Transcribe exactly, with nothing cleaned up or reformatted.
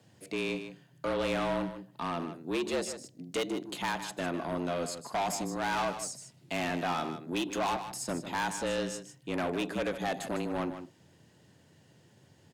early on. Um, we just didn't catch them on those crossing routes, and um, we dropped some passes. You know, we could have had twenty-one